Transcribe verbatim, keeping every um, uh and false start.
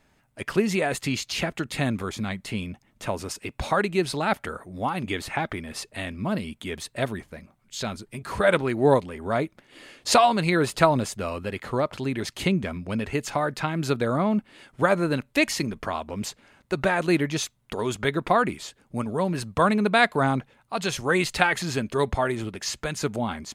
Ecclesiastes chapter ten, verse nineteen tells us, a party gives laughter, wine gives happiness, and money gives everything. Sounds incredibly worldly, right? Solomon here is telling us, though, that a corrupt leader's kingdom, when it hits hard times of their own, rather than fixing the problems, the bad leader just throws bigger parties. When Rome is burning in the background, I'll just raise taxes and throw parties with expensive wines.